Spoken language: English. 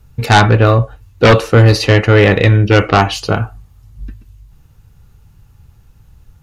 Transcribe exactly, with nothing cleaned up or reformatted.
capital built for his territory at Indraprastha.